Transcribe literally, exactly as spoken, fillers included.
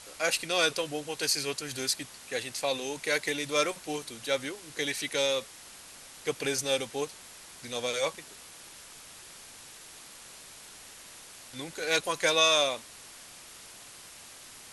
Acho que não é tão bom quanto esses outros dois que, que a gente falou, que é aquele do aeroporto. Já viu? O que ele fica, fica preso no aeroporto de Nova York. Nunca é com aquela.